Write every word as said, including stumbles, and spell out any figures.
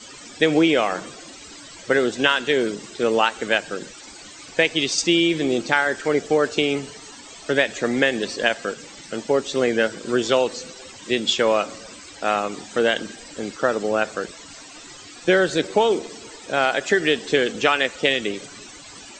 than we are, but it was not due to the lack of effort. Thank you to Steve and the entire twenty-four team for that tremendous effort. Unfortunately, the results didn't show up um, for that incredible effort. There's a quote uh, attributed to John F. Kennedy